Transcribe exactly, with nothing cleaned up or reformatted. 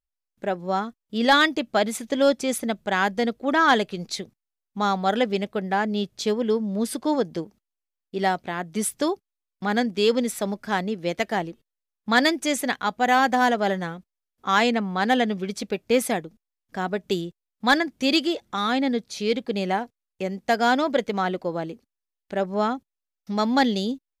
ప్రభువా, ఇలాంటి పరిస్థితిలో చేసిన ప్రార్థన కూడా ఆలకించు. మా మొరలు వినకుండా నీ చెవులు మూసుకోవద్దు. ఇలా ప్రార్థిస్తూ మనం దేవుని సముఖాన్ని వెతకాలి. మనం చేసిన అపరాధాల వలన ఆయన మనలను విడిచిపెట్టేశాడు. కాబట్టి మనం తిరిగి ఆయనను చేరుకునేలా ఎంతగానో బ్రతిమాలుకోవాలి. ప్రభువా, మమ్మల్ని